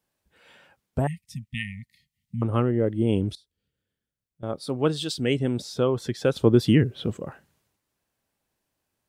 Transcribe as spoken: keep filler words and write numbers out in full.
back-to-back hundred-yard games. Uh, so what has just made him so successful this year so far?